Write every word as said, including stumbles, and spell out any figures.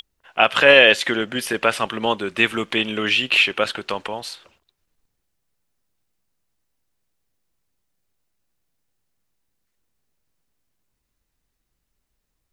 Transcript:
Après, est-ce que le but c'est pas simplement de développer une logique? Je sais pas ce que t'en penses.